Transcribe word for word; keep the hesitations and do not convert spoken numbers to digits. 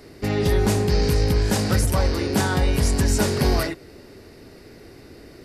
but slightly nice disappointment.